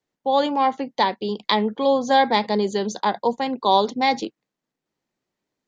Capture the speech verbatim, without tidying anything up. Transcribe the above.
Polymorphic typing and closure mechanisms are often called magic.